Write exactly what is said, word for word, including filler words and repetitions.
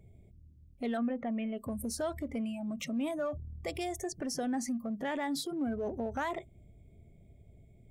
El hombre también le confesó que tenía mucho miedo de que estas personas encontraran su nuevo hogar.